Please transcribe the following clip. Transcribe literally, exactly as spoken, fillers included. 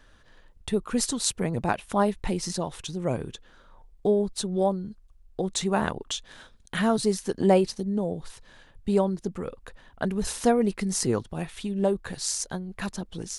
to a crystal spring about five paces off to the road, or to one or two out, houses that lay to the north beyond the brook, and were thoroughly concealed by a few locusts and cataplas